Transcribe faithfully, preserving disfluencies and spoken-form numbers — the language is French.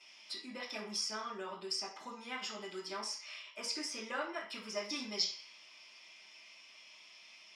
Hubert Kawissin lors de sa première journée d'audience. Est-ce que c'est l'homme que vous aviez imaginé ?